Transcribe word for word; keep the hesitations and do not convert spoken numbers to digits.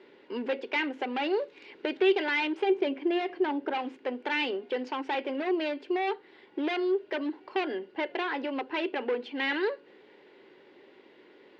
វិជ្ជកម្មសមិញពីទីកន្លែងផ្សេងផ្សេងគ្នាក្នុងក្រុងស្ទឹងត្រែងជនសង្ស័យទាំងនោះមានឈ្មោះលឹមកឹមខុនភេទប្រុសអាយុម្ភៃប្រាំបួនឆ្នាំ